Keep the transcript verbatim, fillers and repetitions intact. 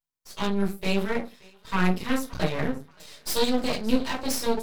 on your favorite podcast player, so you'll get new episodes